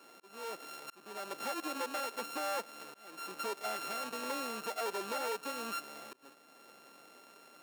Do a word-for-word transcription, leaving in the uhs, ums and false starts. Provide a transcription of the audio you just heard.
She's been on the podium the night before, and she took a handy lead over Laura Dean.